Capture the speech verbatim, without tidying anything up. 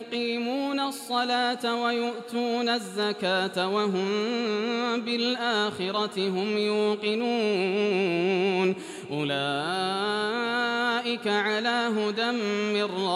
يقيمون الصلاة ويؤتون الزكاة وهم بالآخرة هم يوقنون أولئك على هدى من